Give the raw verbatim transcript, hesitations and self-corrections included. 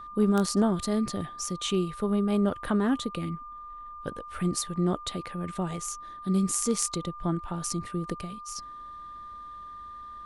"We must not enter," said she, "for we may not come out again." But the prince would not take her advice, and insisted upon passing through the gates.